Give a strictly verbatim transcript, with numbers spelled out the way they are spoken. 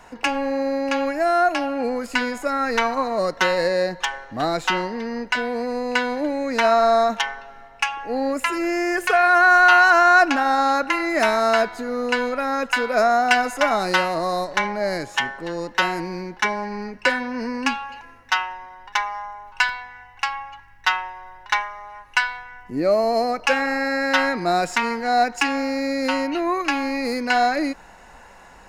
姑呀有西沙哟的马熊姑呀有西沙那比呀朱拉朱拉沙哟那是古丹东登哟的马西个吉努伊奈